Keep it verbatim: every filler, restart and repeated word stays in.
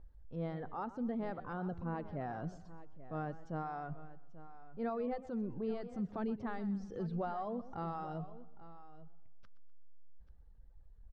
and awesome to have on the podcast. But uh, you know, we had some we had some funny times as well. Uh,